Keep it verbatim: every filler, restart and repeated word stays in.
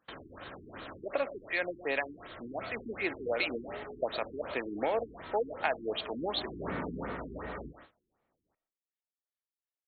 Otras opciones eran, más difícil todavía, Pasaporte de humor o Adiós con música.